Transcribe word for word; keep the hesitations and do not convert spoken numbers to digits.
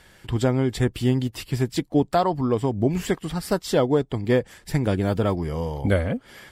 도장을 제 비행기 티켓에 찍고 따로 불러서 몸수색도 샅샅이 하고 했던 게 생각이 나더라고요. 네.